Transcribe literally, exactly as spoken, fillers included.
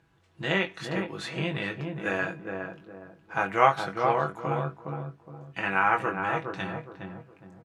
Next, Next it was hinted, it was hinted that, that, that hydroxychloroquine and ivermectin